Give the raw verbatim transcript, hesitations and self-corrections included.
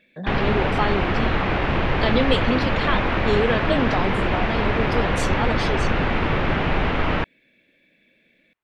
他给我发邮件，感觉每天去看也有点更着急了，但又会做点其他的事情。